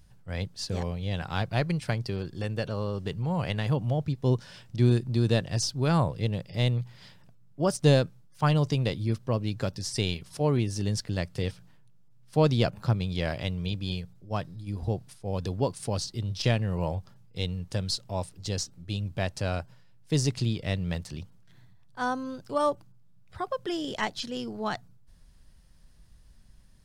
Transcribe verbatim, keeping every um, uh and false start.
right? So yeah, yeah I, I've been trying to learn that a little bit more, and I hope more people do do that as well. You know, and what's the final thing that you've probably got to say for Resilience Collective for the upcoming year, and maybe what you hope for the workforce in general in terms of just being better physically and mentally? Um, well, probably actually what